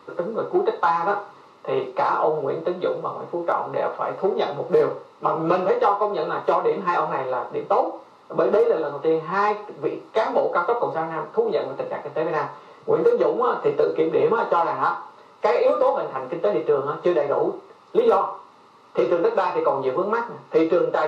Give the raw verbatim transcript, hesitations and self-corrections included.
ứng vào cuối Tết Ta đó, thì cả ông Nguyễn Tấn Dũng và Nguyễn Phú Trọng đều phải thú nhận một điều mà mình phải cho công nhận là cho điểm hai ông này là điểm tốt, bởi đây là lần đầu tiên hai vị cán bộ cao cấp Cộng sản Việt Nam thú nhận về tình trạng kinh tế Việt Nam. Nguyễn Tấn Dũng thì tự kiểm điểm cho rằng cái yếu tố hình thành kinh tế thị trường chưa đầy đủ. Lý do thị trường đất đai thì còn nhiều vướng mắc, thị trường tài